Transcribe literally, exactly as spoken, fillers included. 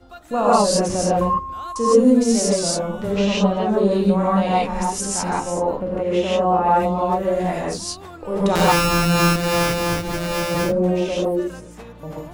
Well said, Seven. To whom you say so, they shall never leave nor night past the scaffold, but they shall lie and nod their heads, or die.